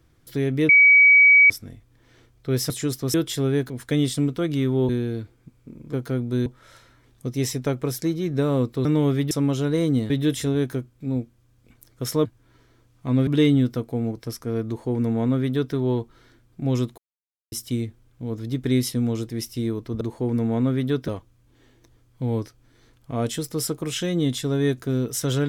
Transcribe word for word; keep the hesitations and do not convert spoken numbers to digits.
что я бедный. То есть чувство человека в конечном итоге его как бы вот если так проследить, да, то оно ведет саможаление, ведет человека, ну, к ослаблению, оно влиянию такому, так сказать, духовному, оно ведет его, может вести, вот, в депрессию может вести его туда духовному, оно ведет, а, вот. А чувство сокрушения человек сожалеет